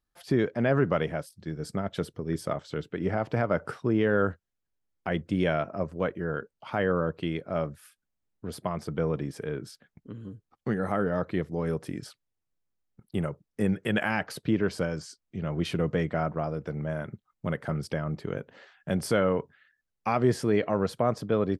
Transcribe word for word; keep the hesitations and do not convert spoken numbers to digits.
to, and everybody has to do this, not just police officers, but you have to have a clear idea of what your hierarchy of responsibilities is, mm-hmm. or your hierarchy of loyalties. You know, in, in Acts, Peter says, you know, we should obey God rather than men when it comes down to it. And so obviously our responsibility